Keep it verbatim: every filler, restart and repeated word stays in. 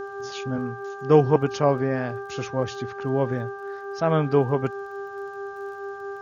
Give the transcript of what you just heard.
naszym Dołchobyczowie, w przyszłości w Kryłowie, w samym Dołchobyczowie.